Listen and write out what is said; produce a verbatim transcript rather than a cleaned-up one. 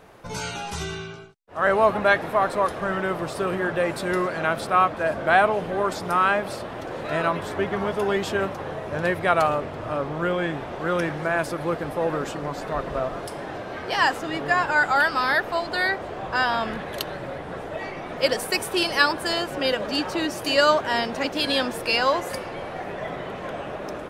All right, welcome back to Foxhawk Primitive. We're still here day two, and I've stopped at Battle Horse Knives, and I'm speaking with Alicia, and they've got a, a really, really massive looking folder she wants to talk about. Yeah, so we've got our R M R folder. Um, it is sixteen ounces, made of D two steel and titanium scales.